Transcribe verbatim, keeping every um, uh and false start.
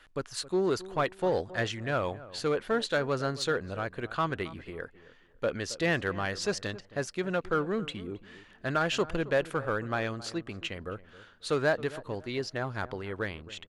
But the school is quite full, as you know, so at first I was uncertain that I could accommodate you here. But Miss Stander, my assistant, has given up her room to you, and I shall put a bed for her in my own sleeping chamber, so that difficulty is now happily arranged.